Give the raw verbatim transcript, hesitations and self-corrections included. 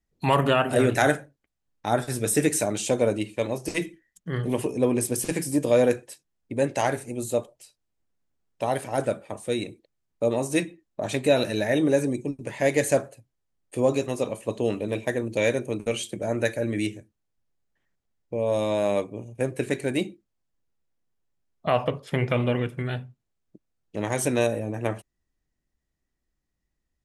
مرجع ارجع ايوه انت ليه؟ عارف، عارف سبيسيفيكس عن الشجره دي، فاهم قصدي؟ مم. المفروض لو السبيسيفيكس دي اتغيرت يبقى انت عارف ايه بالظبط، انت عارف عدم حرفيا، فاهم قصدي؟ فعشان كده العلم لازم يكون بحاجه ثابته في وجهه نظر افلاطون، لان الحاجه المتغيره انت ما تقدرش تبقى عندك علم بيها. ف... فهمت الفكره دي؟ اعتقد فهمت لدرجة ما. انا حاسس ان يعني احنا